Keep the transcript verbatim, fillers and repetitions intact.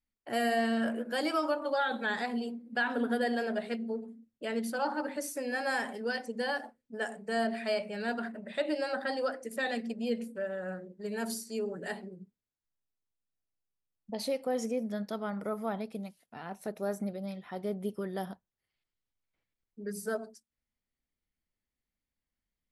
آه غالبا برضو بقعد مع اهلي، بعمل الغدا اللي انا بحبه. يعني بصراحة بحس ان انا الوقت ده، لا ده الحياة. يعني انا بح- بحب ان انا اخلي وقت فعلا كبير في لنفسي ولاهلي. ده شيء كويس جدا طبعا، برافو عليك انك عارفة توازني بين الحاجات دي كلها. بالظبط.